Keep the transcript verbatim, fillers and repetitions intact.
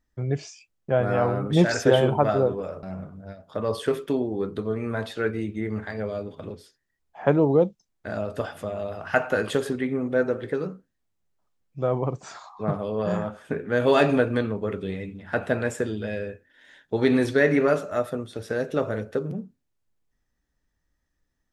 نفسي يعني، او ما مش عارف نفسي يعني اشوف لحد بعده دلوقتي. بقى. آه، خلاص شفته، والدوبامين ماتش راضي يجي من حاجة بعده خلاص. حلو بجد. آه، تحفة. حتى الشخص بريك من باد قبل كده. لا برضه. ما هو ما هو أجمد منه برضه يعني. حتى الناس اللي، وبالنسبة لي بس في المسلسلات لو هرتبهم،